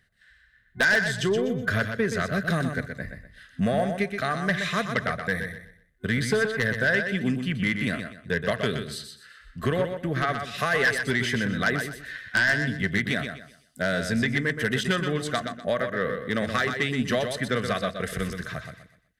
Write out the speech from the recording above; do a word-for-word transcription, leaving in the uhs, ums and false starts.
Dads जो घर पे ज्यादा काम करते हैं, मॉम के काम में हाथ बटाते हैं, रिसर्च कहता है कि उनकी बेटियां, their daughters, grow up to have high aspiration in life, and ये बेटियां जिंदगी में ट्रेडिशनल रोल्स का और you know high paying jobs की तरफ ज्यादा प्रेफरेंस दिखाती हैं।